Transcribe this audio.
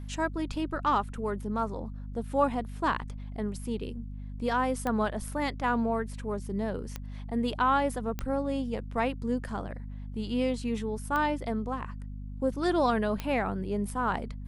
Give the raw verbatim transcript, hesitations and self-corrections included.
sharply taper off towards the muzzle, the forehead flat and receding, the eyes somewhat aslant downwards towards the nose, and the eyes of a pearly yet bright blue color, the ears usual size and black, with little or no hair on the inside,